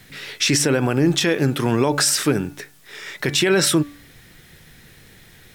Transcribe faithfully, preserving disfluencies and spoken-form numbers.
și să le mănânce într-un loc sfânt, căci ele sunt